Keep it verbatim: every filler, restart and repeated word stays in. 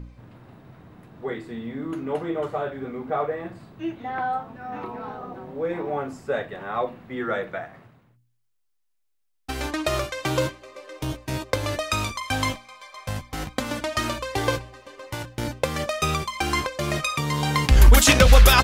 Wait, so you, nobody knows how to do the moo cow dance? No. No. no. Wait one second, I'll be right back. What you know about